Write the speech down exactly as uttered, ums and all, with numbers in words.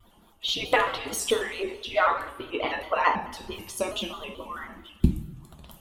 She found history, geography, and Latin to be exceptionally boring.